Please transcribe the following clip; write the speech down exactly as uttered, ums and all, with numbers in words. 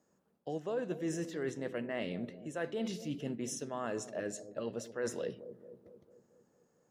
Although the visitor is never named, his identity can be surmised as Elvis Presley.